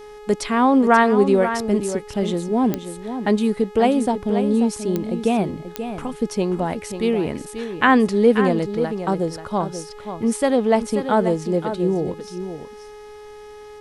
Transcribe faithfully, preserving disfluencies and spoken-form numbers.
The town rang with your expensive pleasures once, and you could blaze up on a new scene again, profiting by experience and living a little at others' cost, instead of letting others live at yours.